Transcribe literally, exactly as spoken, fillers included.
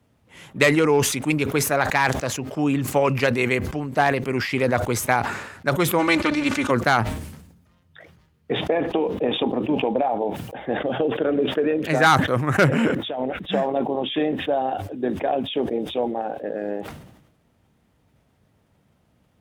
degli orossi, quindi è questa la carta su cui il Foggia deve puntare per uscire da, questa, da questo momento di difficoltà. Esperto e soprattutto bravo, oltre all'esperienza, esatto. c'ha, una, c'ha una conoscenza del calcio che insomma eh,